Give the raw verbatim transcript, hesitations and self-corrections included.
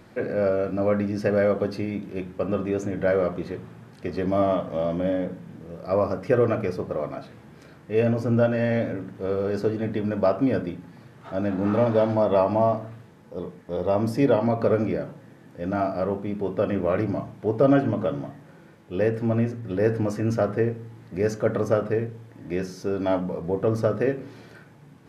નવા ડીજી સાહેબ આવ્યા પછી એક પંદર દિવસની ડ્રાઈવ આપી છે કે જેમાં અમે આવા હથિયારોના કેસો કરવાના છે. એ અનુસંધાને એસઓજીની ટીમને બાતમી હતી અને ગુંદરણ ગામમાં રામા રામસી રામા કરંગિયા એના આરોપી પોતાની વાડીમાં પોતાના જ મકાનમાં લેથ મની લેથ મશીન સાથે, ગેસ કટર સાથે, ગેસના બોટલ સાથે